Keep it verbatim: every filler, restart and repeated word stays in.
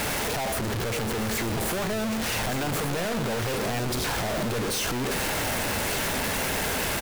tap for the compression filling through beforehand, and then from there, go ahead and uh, get it screwed